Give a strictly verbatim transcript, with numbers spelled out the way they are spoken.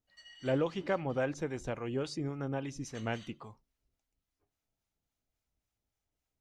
La lógica modal se desarrolló sin un análisis semántico.